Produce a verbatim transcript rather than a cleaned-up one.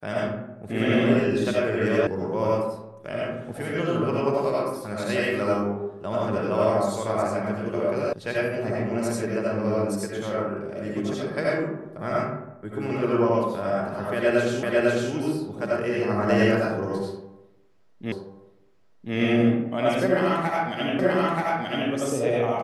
فاهم؟ وفي منه شكل رياض جروبات، فاهم؟ وفي منه الجروبات خالص. انا شايف لو لو انت بتدور على السرعه زي ما انت بتقول او كده، شايف ان هيكون مناسب جدا اللي هو السكتشر، اللي يكون شكله حلو تمام ويكون من جروبات. فانت حرفيا لا لا شوز وخدت ايه العمليه بتاعت الرقص. امم انا سمعت معاك حق، مع ان معاك حق، مع ان بس